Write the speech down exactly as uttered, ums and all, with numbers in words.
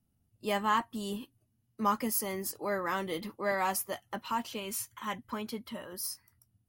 Yavapai moccasins were rounded, whereas the Apaches had pointed toes.